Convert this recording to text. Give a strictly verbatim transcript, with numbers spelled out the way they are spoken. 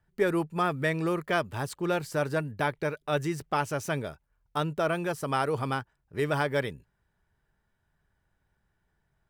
भव्य रूपमा बेङ्गलोरका vascular surgeon doctor Aziz पासासँग अन्तरङ्ग समारोहमा विवाह गरिन्।